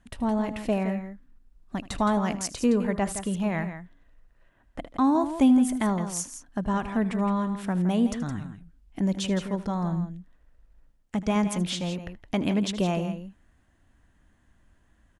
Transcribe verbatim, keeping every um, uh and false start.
twilight fair, like twilight's too her dusky hair, but all things else about her drawn from Maytime and the cheerful dawn, a dancing shape, an image gay.